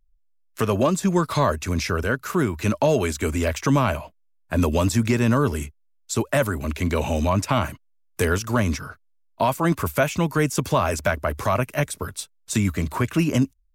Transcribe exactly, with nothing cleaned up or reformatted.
For the ones who work hard to ensure their crew can always go the extra mile, and the ones who get in early so everyone can go home on time, there's Grainger, offering professional-grade supplies backed by product experts so you can quickly and